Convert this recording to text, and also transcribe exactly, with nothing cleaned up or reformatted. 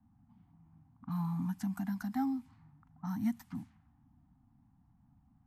Uh, macam kadang-kadang uh, ya tu